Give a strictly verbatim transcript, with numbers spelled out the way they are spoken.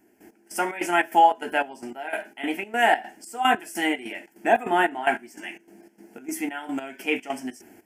For some reason I thought that there wasn't there anything there, so I'm just an idiot. Never mind my reasoning. But at least we now know Cave Johnson is